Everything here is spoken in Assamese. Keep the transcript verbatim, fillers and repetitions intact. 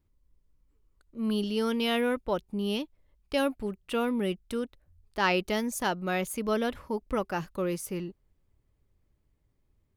মিলিয়নেয়াৰৰ পত্নীয়ে তেওঁৰ পুত্ৰৰ মৃত্যুত টাইটান ছাবমাৰ্ছিবলত শোক প্ৰকাশ কৰিছিল।